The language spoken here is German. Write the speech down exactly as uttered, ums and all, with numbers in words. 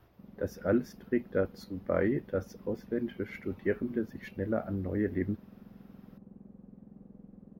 Das alles trägt dazu bei, dass ausländische Studierende sich schneller an neue Lebensumstände gewöhnen.